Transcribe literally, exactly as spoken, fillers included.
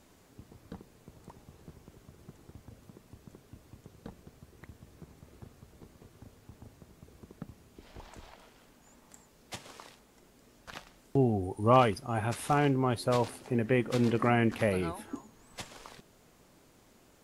Oh, right. I have found myself in a big underground cave.